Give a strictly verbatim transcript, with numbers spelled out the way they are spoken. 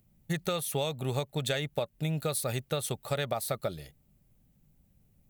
ରୋହିତ ସ୍ୱଗୃହକୁ ଯାଇ ପତ୍ନୀଙ୍କ ସହିତ ସୁଖରେ ବାସ କଲେ ।